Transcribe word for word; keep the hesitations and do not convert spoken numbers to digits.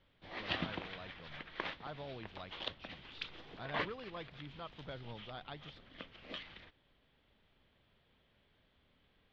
but I like them. I've always liked the Chiefs. And I really like the Chiefs, not for Patrick Mahomes. I, I just...